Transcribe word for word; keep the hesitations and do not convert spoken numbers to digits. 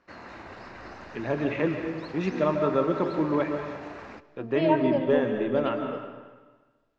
الهادي الحلو مفيش الكلام ده، ده ميك اب كل واحد. صدقني بيبان بيبان عليه.